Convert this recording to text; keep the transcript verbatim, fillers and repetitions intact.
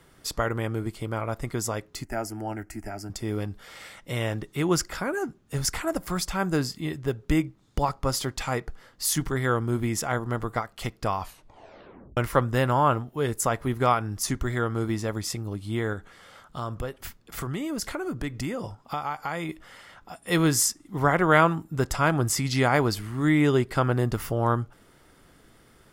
Spider-Man movie came out. I think it was like two thousand one or two thousand two, and and it was kind of it was kind of the first time those you know, the big blockbuster type superhero movies I remember got kicked off. And from then on, it's like we've gotten superhero movies every single year. Um, but f- for me, it was kind of a big deal. I, I it was right around the time when C G I was really coming into form.